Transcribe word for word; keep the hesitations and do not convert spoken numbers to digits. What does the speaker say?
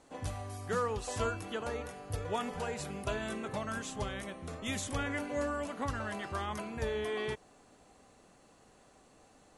Girls circulate one place and then the corner swing. You swing and whirl the corner and you promenade.